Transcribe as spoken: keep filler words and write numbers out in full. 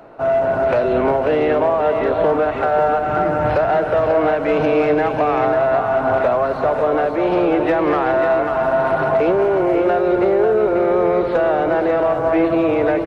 فالمغيرات صبحا فأثرن به نقعا فوسطن به جمعا إن الإنسان لربه لكنود